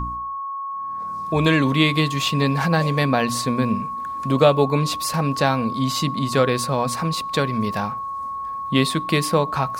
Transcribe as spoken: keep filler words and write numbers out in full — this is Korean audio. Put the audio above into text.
오늘 우리에게 주시는 하나님의 말씀은 누가복음 십삼 장 이십이 절에서 삼십 절입니다. 예수께서 각